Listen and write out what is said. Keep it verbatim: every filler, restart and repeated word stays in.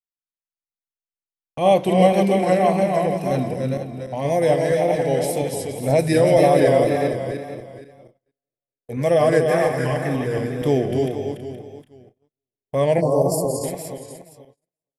اه، طول ما طول ما هي نار بتقلب على نار، يعني ايه، نار متوسطه، لا هاديه ولا عاليه. النار العاليه دي معاك التوب، فنار متوسطه.